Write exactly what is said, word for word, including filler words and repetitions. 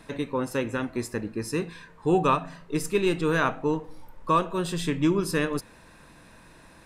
कि कौन सा एग्ज़ाम किस तरीके से होगा। इसके लिए जो है आपको कौन कौन से शेड्यूल्स हैं उस